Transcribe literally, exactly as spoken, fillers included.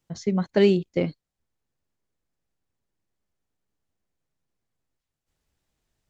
así más triste.